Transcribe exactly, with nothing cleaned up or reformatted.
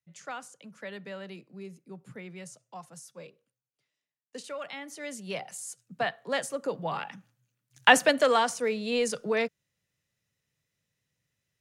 trust and credibility with your previous offer suite? The short answer is yes, but let's look at why. I've spent the last three years working